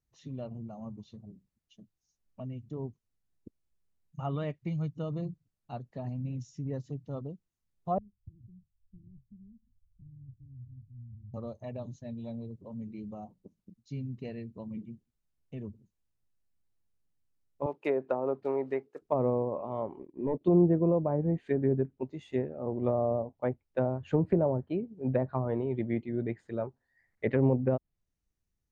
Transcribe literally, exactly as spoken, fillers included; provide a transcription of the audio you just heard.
Thriller হইলে আমার বেশি ভালো লাগে। মানে একটু ভালো অ্যাক্টিং হইতে হবে, আর কাহিনী সিরিয়াস হইতে হবে। হয় ধরো অ্যাডাম স্যান্ডলারের কমেডি বা জিম ক্যারির কমেডি এরকম। ওকে, তাহলে তুমি দেখতে পারো আম, নতুন যেগুলো বাইর হয়েছে দুই হাজার পঁচিশে, ওগুলা কয়েকটা শুনছিলাম আর কি, দেখা হয়নি, রিভিউ টিভিউ দেখছিলাম। এটার মধ্যে